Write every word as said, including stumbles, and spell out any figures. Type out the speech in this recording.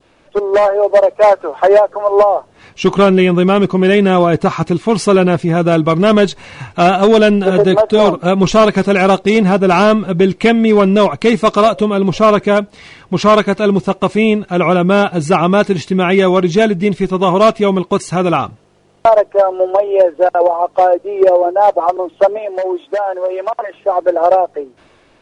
الله وبركاته. حياكم الله. شكرا لانضمامكم إلينا وإتاحة الفرصة لنا في هذا البرنامج. أولا دكتور، مشاركة العراقيين هذا العام بالكم والنوع، كيف قرأتم المشاركة، مشاركة المثقفين، العلماء، الزعامات الاجتماعية ورجال الدين في تظاهرات يوم القدس هذا العام؟ مشاركة مميزة وعقائدية ونابعة من صميم ووجدان وإيمان الشعب العراقي